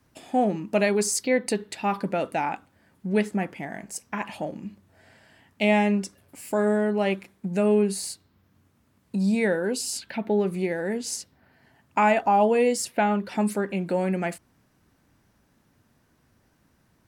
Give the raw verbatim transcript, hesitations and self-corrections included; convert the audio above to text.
home, but I was scared to talk about that with my parents at home. And for like those years, couple of years, I always found comfort in going to my